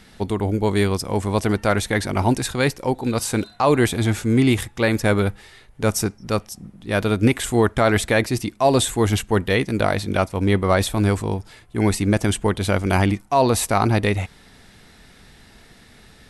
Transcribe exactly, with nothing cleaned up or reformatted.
door de honkbalwereld over wat er met Tyler Skaggs aan de hand is geweest. Ook omdat zijn ouders en zijn familie geclaimd hebben dat, ze, dat, ja, dat het niks voor Tyler Skaggs is, die alles voor zijn sport deed. En daar is inderdaad wel meer bewijs van. Heel veel jongens die met hem sporten zeiden van, nou, hij liet alles staan. Hij deed